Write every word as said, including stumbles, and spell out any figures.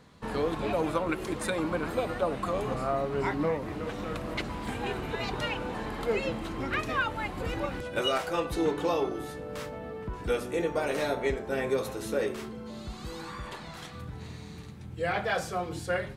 Cuz, you know, it was only fifteen minutes left though, cuz. I already know. As I come to a close, does anybody have anything else to say? Yeah, I got something to say.